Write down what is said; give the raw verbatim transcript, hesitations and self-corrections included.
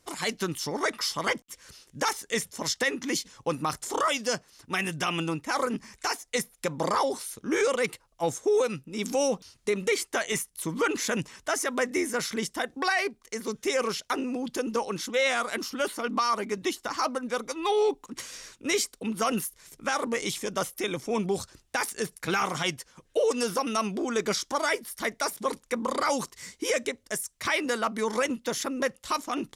Reiten zurückschritt. Das ist verständlich und macht Freude, meine Damen und Herren. Das ist Gebrauchslyrik auf hohem Niveau. Dem Dichter ist zu wünschen, dass er bei dieser Schlichtheit bleibt. Esoterisch anmutende und schwer entschlüsselbare Gedichte haben wir genug. Nicht umsonst werbe ich für das Telefonbuch. Das ist Klarheit, ohne somnambule Gespreiztheit. Das wird gebraucht. Hier gibt es keine labyrinthischen Metaphern,